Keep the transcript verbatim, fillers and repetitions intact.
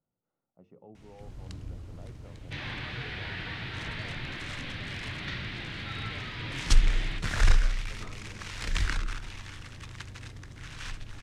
Als je overal van de slechte lijfstijl hebt.